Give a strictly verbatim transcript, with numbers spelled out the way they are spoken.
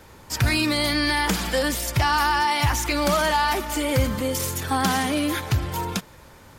Screaming at the sky, asking what I did this time.